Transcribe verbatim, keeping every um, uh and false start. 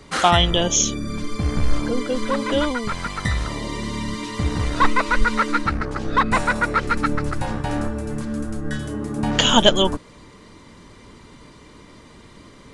find us. Go, go, go, go! God, that little...